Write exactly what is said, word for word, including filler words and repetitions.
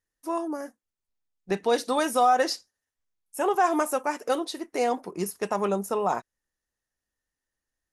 Vou arrumar. Depois, duas horas. Você não vai arrumar seu quarto? Eu não tive tempo. Isso porque eu estava olhando o celular.